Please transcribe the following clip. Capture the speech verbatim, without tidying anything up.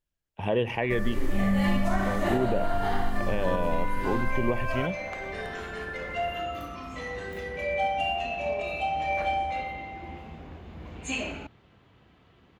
هل الحاجة دي موجودة آه في أوضة كل واحد فينا؟